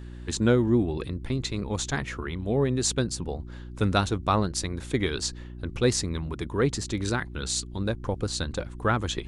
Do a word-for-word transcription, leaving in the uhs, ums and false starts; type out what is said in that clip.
There is no rule in painting or statuary more indispensable than that of balancing the figures and placing them with the greatest exactness on their proper center of gravity.